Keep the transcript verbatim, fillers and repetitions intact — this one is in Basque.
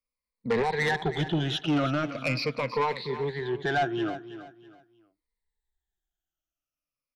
Belarriak ukitu dizkionak haizetakoak irudi dutela dio.